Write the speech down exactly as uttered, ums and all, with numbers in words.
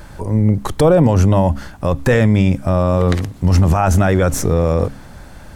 Ktoré možno témy možno vás najviac